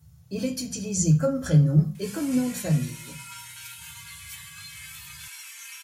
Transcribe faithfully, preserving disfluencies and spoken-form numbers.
Il est utilisé comme prénom et comme nom de famille.